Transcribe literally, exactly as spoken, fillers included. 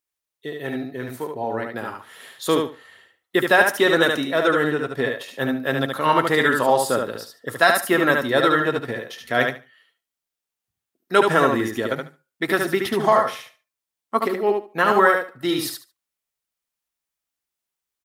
in, in football right now. So if that's given at the other end of the pitch, and, and the commentators all said this, if that's given at the other end of the pitch, okay, no penalty is given because it'd be too harsh. Okay, well, now we're at these